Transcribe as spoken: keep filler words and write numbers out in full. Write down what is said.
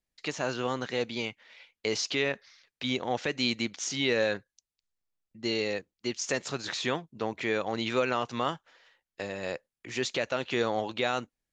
Est-ce que ça se vendrait bien? Est-ce que. Puis on fait des, des petits, euh, des, des petites introductions. Donc, euh, on y va lentement euh, jusqu'à temps qu'on regarde.